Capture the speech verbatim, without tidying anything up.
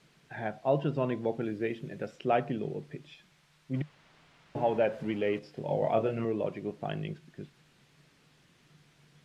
have ultrasonic vocalization at a slightly lower pitch. We don't know how that relates to our other neurological findings because